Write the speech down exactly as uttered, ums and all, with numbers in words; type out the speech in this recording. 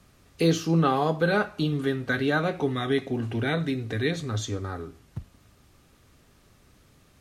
És una obra inventariada com a Bé Cultural d'Interès Nacional.